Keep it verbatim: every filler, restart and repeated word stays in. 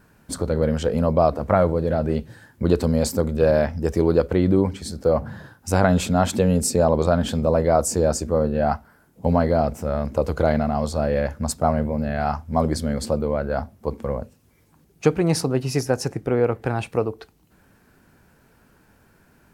Tak verím, že Inobat a práve Vode rady bude to miesto, kde, kde tí ľudia prídu, či sú to zahraniční návštevníci alebo zahraničné delegácie a si povedia, oh my god, táto krajina naozaj je na správnej vlne a mali by sme ju sledovať a podporovať. Čo priniesol dvetisícdvadsiaty prvý rok pre náš produkt?